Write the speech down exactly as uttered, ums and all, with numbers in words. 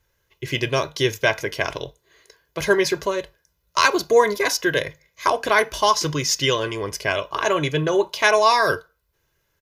if he did not give back the cattle. But Hermes replied, "I was born yesterday. How could I possibly steal anyone's cattle? I don't even know what cattle are."